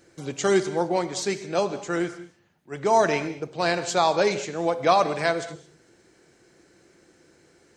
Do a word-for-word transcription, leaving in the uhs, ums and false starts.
the truth, and we're going to seek to know the truth regarding the plan of salvation, or what God would have us to do.